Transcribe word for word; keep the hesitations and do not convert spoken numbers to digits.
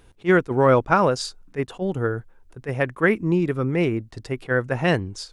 Here at the royal palace, they told her that they had great need of a maid to take care of the hens.